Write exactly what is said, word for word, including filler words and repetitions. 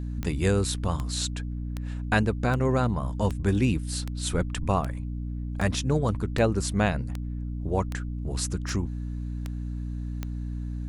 The years passed, and the panorama of beliefs swept by, and no one could tell this man what was the truth.